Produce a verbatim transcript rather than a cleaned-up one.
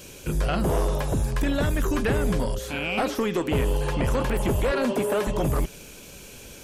¿Verdad? Te la mejoramos. ¿Eh? Has oído bien. Mejor precio garantizado y compromiso.